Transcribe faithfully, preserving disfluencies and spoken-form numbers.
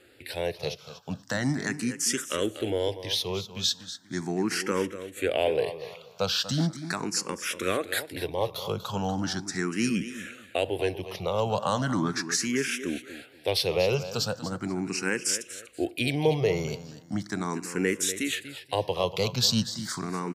hast. Und dann ergibt sich automatisch so etwas wie Wohlstand für alle. Das stimmt ganz abstrakt in der makroökonomischen Theorie. Aber wenn du genauer anschaust, siehst du, dass eine Welt, das hat man eben unterschätzt, die immer mehr miteinander vernetzt ist, aber auch gegenseitig voneinander